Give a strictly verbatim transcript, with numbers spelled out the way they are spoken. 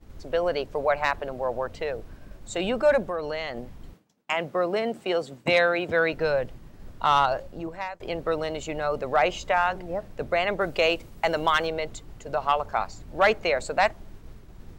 responsibility for what happened in World War Two. So you go to Berlin, and Berlin feels very, very good. Uh, you have in Berlin, as you know, the Reichstag, yep. the Brandenburg Gate, and the monument to the Holocaust, right there. So that